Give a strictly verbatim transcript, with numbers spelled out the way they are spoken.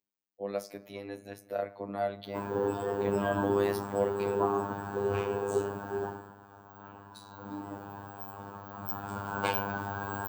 o las que tienes de estar con alguien que no lo es porque